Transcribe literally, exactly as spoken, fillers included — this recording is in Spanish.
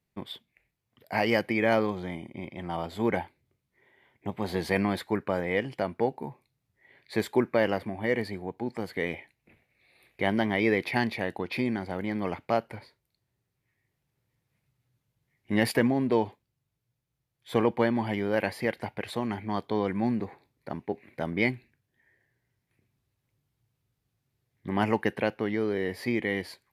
haya tirados en, en la basura. No, pues ese no es culpa de él tampoco. Ese es culpa de las mujeres hijueputas que, que andan ahí de chancha, de cochinas, abriendo las patas. En este mundo solo podemos ayudar a ciertas personas, no a todo el mundo tampoco, también. Nomás lo que trato yo de decir es,